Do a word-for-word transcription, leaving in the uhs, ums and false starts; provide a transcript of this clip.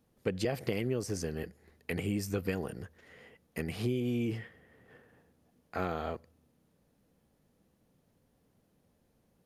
But Jeff Daniels is in it, and he's the villain. And he... Uh,